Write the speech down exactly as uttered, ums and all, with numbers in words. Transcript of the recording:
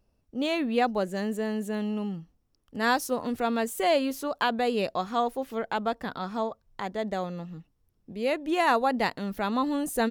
na awia bɔ dzendzeendzen no mu. Nanso mframasɛe yi so abɛyɛ ɔhaw fofor abɛka ɔhaw adadaw no ho. Bea biara a wɔda mframa ho nsɛm